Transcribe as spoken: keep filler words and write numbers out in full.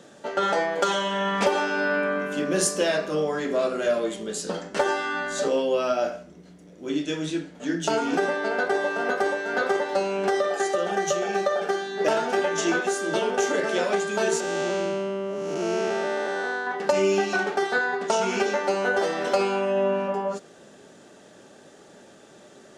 If you missed that, don't worry about it, I always miss it. So uh, what you did was your, your G, still in G, back to the G. This is a little trick, you always do this. D, G.